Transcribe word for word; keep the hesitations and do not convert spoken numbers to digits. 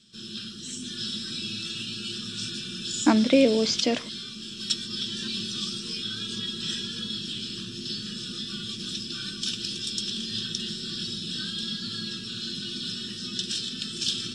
Андрей Остер.